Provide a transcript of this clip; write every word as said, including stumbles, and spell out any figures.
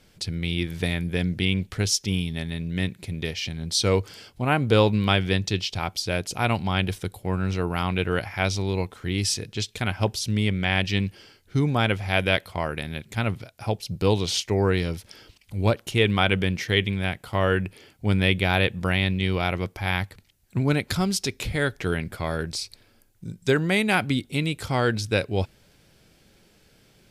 to me than them being pristine and in mint condition. And so when I'm building my vintage top sets, I don't mind if the corners are rounded or it has a little crease. It just kind of helps me imagine who might have had that card, and it kind of helps build a story of what kid might have been trading that card when they got it brand new out of a pack. And when it comes to character in cards, there may not be any cards that will